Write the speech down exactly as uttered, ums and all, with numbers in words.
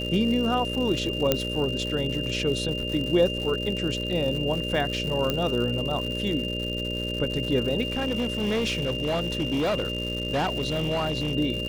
He knew how foolish it was for the stranger to show sympathy with or interest in one faction or another in a mountain feud, but to give any kind of information of one to the other, that was unwise indeed.